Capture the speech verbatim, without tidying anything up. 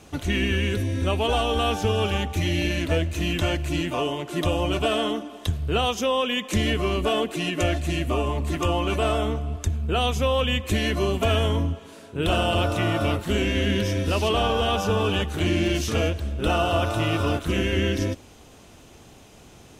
Cuve, la voilà la jolie cuve, cuve qui vend, qui vend le vin. La jolie cuve vin, cuve qui vend, qui vend le vin. La jolie cuve vin. La cuve cruche, la voilà la jolie cruche, la cuve cruche.